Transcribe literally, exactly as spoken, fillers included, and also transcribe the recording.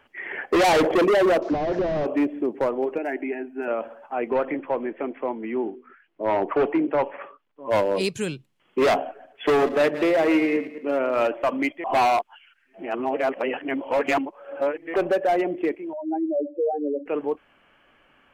Yeah, actually I applied uh, this for voter I D as uh, I got information from you uh, fourteenth of uh, April. Yeah, so that day I uh, submitted uh, yeah, no, that I am checking online also and electoral vote.